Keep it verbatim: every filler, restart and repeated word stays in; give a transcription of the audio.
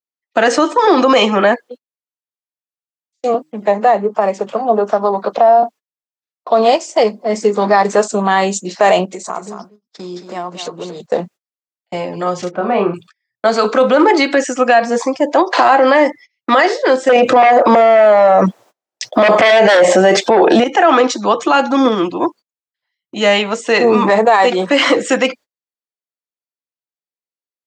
Parece outro mundo mesmo, né? Sim, é verdade, parece outro mundo. Eu tava louca pra conhecer esses lugares assim mais diferentes, sabe? Que tem uma vista bonita. É, nossa, eu também. Nossa, o problema de ir pra esses lugares assim que é tão caro, né? Imagina você ir pra uma, uma, uma praia dessas, é tipo, literalmente do outro lado do mundo. E aí você. Sim, verdade. Tem que, você tem que